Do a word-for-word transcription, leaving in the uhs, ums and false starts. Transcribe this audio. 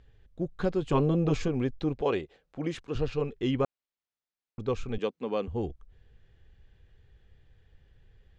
কুখ্যাত চন্দনদস্যুর মৃত্যুর পরে পুলিশ প্রশাসন এইবার পরিদর্শনে যত্নবান হোক।